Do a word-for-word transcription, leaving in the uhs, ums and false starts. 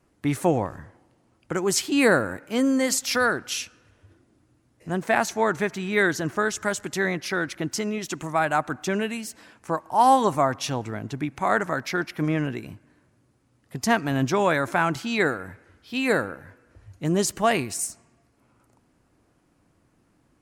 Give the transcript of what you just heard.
before. But it was here, in this church. And then fast forward fifty years, and First Presbyterian Church continues to provide opportunities for all of our children to be part of our church community. Contentment and joy are found here, here, in this place.